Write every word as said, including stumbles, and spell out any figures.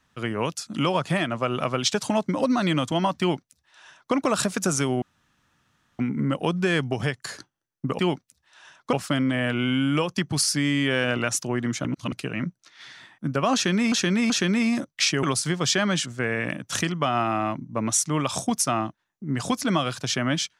ריות, לא רק הן, אבל, אבל שתי תכונות מאוד מעניינות. הוא אמר, תראו, קודם כל החפץ הזה הוא מאוד בוהק. תראו, באופן לא טיפוסי לאסטרואידים שאנחנו מכירים. דבר שני, שני, שני, כשהוא לא סביב השמש והתחיל במסלול החוצה, מחוץ למערכת השמש,